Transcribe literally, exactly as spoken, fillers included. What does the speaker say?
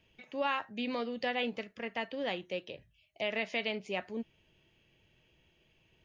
Proiektua bi modutara interpretatu daiteke: erreferentzia puntu